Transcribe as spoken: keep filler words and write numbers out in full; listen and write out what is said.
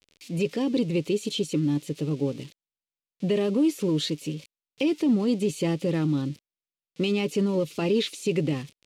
Декабрь две тысячи семнадцатого года. Дорогой слушатель, это мой десятый роман. Меня тянуло в Париж всегда,